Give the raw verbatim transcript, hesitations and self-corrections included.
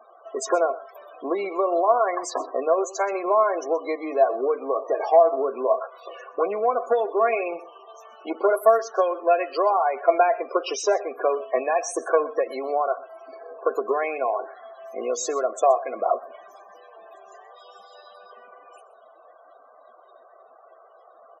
It's going to leave little lines, and those tiny lines will give you that wood look, that hardwood look. When you want to pull grain, you put a first coat, let it dry, come back and put your second coat, and that's the coat that you want to put the grain on. And you'll see what I'm talking about.